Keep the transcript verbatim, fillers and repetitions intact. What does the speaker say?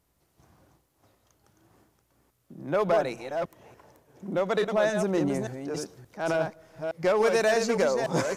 Nobody, you know, nobody plans a menu. You just kind of go with it as you go.